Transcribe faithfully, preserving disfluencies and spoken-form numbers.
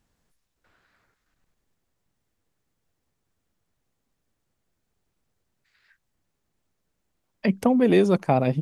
Então, beleza, cara.